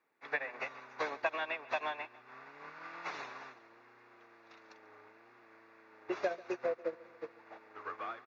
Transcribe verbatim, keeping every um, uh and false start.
रहेंगे, कोई उतरना नहीं उतरना नहीं।